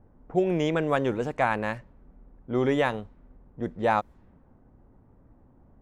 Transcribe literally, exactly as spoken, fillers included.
พรุ่งนี้มันวันหยุดราชการนะรู้หรือยังหยุดยาว